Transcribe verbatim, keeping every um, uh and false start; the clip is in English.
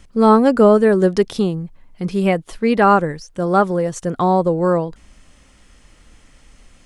Long ago there lived a king, and he had three daughters, the loveliest in all the world.